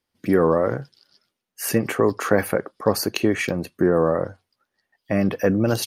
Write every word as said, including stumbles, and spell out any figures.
Bureau, Central Traffic Prosecutions Bureau, and Administrative